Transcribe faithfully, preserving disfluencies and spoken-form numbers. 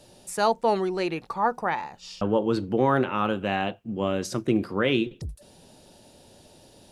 cell phone-related car crash. What was born out of that was something great.